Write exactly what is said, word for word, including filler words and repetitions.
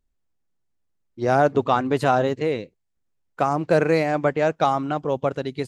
यार दुकान पे जा रहे थे। काम कर रहे हैं बट यार काम ना प्रॉपर तरीके